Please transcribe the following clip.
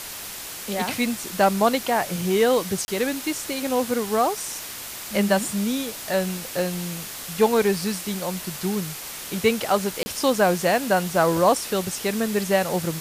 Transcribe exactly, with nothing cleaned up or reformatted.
Ja. Ik vind dat Monica heel beschermend is tegenover Ross. En mm-hmm. dat is niet een, een jongere zusding om te doen. Ik denk, als het echt zo zou zijn, dan zou Ross veel beschermender zijn over